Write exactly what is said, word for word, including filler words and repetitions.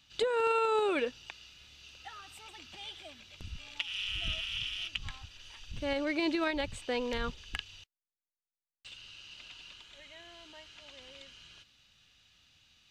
Dude! Oh, it smells like bacon. Yeah, no, okay, we're gonna do our next thing now. We're gonna microwave